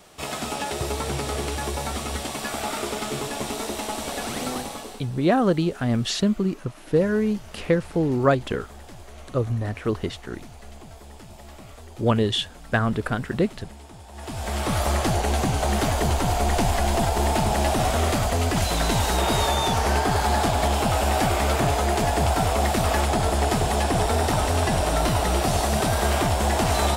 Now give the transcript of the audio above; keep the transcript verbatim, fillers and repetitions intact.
In reality, I am simply a very careful writer of natural history. One is bound to contradict him.